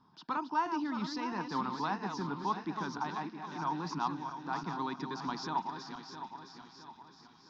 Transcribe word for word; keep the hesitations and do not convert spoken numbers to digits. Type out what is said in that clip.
But I'm glad to hear you say that, though, and I'm glad that's in the book because I, I you know, listen, I'm, I can relate to this myself.